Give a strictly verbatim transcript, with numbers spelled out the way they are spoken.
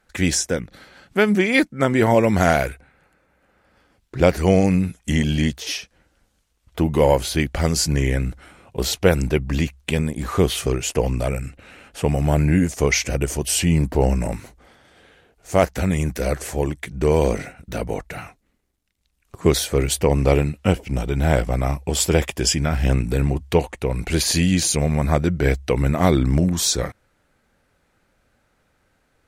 Kvisten. Vem vet när vi har dem här? Platon Ilyich tog av sig pansnén och spände blicken i sjössföreståndaren, som om han nu först hade fått syn på honom. Fattar ni inte att folk dör där borta? Sjössföreståndaren öppnade nävarna och sträckte sina händer mot doktorn, precis som om han hade bett om en allmosa.